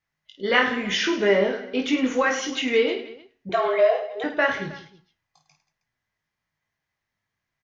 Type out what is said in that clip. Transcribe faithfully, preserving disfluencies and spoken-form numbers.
La rue Schubert est une voie située dans le de Paris.